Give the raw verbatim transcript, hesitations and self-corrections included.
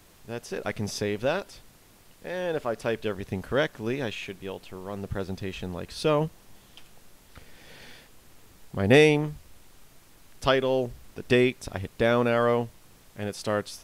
that's it. I can save that. And if I typed everything correctly, I should be able to run the presentation like so. My name, title, the date, I hit down arrow, and it starts